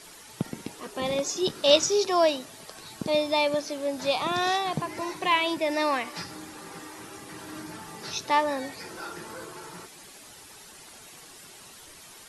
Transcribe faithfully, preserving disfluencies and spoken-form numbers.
Aparece esses dois. Então daí vocês vão dizer, ah, é pra comprar ainda, não é? Instalando.